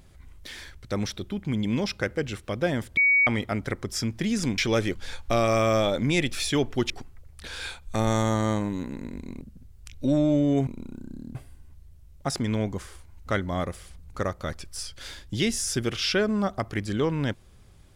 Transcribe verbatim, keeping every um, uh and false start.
Потому что тут мы немножко, опять же, впадаем в тот самый антропоцентризм человека, э, мерить все по чеку. Э, у осьминогов, кальмаров, каракатиц есть совершенно определенная